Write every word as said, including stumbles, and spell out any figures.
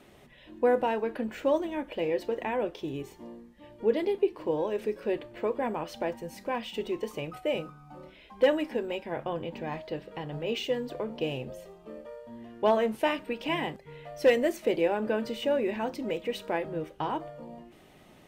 whereby we're controlling our players with arrow keys. Wouldn't it be cool if we could program our sprites in Scratch to do the same thing? Then we could make our own interactive animations or games. Well, in fact, we can. So in this video, I'm going to show you how to make your sprite move up,